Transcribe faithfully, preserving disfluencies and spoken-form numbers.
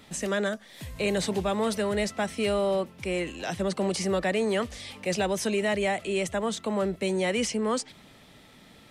Esta semana eh, nos ocupamos de un espacio que hacemos con muchísimo cariño, que es La Voz Solidaria, y estamos como empeñadísimos